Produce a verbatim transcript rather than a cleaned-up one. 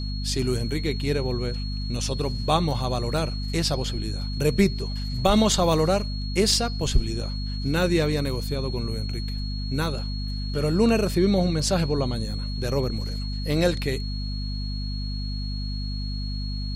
Si Luis Enrique quiere volver, nosotros vamos a valorar esa posibilidad. Repito, vamos a valorar esa posibilidad. Nadie había negociado con Luis Enrique, nada. Pero el lunes recibimos un mensaje por la mañana de Robert Moreno, en el que